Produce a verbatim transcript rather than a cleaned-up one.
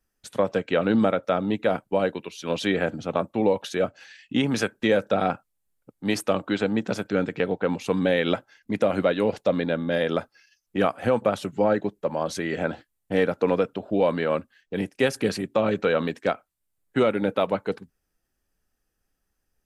strategiaan, ymmärretään, mikä vaikutus sillä on siihen, että me saadaan tuloksia. Ihmiset tietää, mistä on kyse, mitä se työntekijäkokemus on meillä, mitä on hyvä johtaminen meillä, ja he on päässyt vaikuttamaan siihen, heidät on otettu huomioon, ja niitä keskeisiä taitoja, mitkä hyödynnetään vaikka